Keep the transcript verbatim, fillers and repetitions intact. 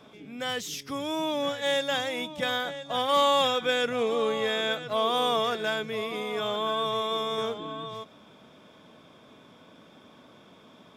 نشکو الیک آبروی عالمیان.